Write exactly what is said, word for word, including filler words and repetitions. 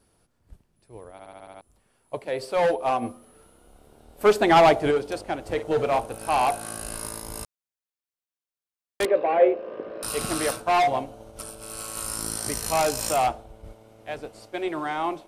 tool. Okay, so um, first thing I like to do is just kind of take a little bit off the top. Gigabyte, it can be a problem because uh, as it's spinning around,